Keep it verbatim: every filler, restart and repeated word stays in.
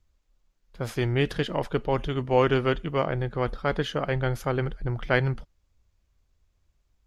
Das symmetrisch aufgebaute Gebäude wird über eine quadratische Eingangshalle mit einem kleinen